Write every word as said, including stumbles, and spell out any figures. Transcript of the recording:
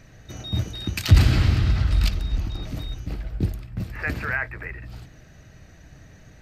Sensor activated.